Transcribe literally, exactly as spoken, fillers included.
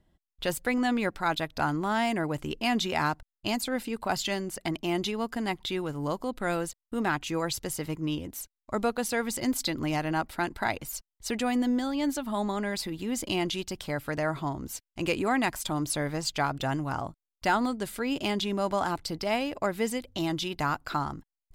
Just bring them your project online or with the Angie app, answer a few questions, and Angie will connect you with local pros who match your specific needs. Or book a service instantly at an upfront price. So join the millions of homeowners who use Angie to care for their homes and get your next home service job done well. Download the free Angie mobile app today or visit Angie dot com.